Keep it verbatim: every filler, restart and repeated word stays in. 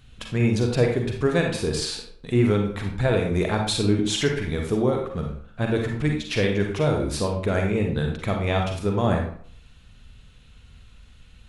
Means are taken to prevent this, even compelling the absolute stripping of the workmen and a complete change of clothes on going in and coming out of the mine.